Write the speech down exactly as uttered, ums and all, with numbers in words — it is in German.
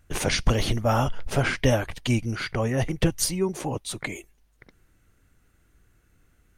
Versprechen war, verstärkt gegen Steuerhinterziehung vorzugehen.